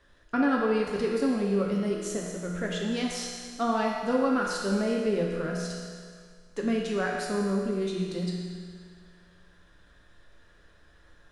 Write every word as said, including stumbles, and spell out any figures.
I now believe that it was only your innate sense of oppression, yes, I, though a master, may be oppressed, that made you act so nobly as you did.